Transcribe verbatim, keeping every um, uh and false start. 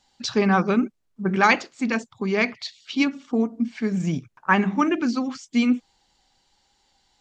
Trainerin begleitet sie das Projekt Vier Pfoten für Sie, ein Hundebesuchsdienst